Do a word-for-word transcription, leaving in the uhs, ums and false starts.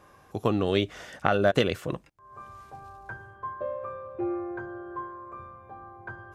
con noi al telefono.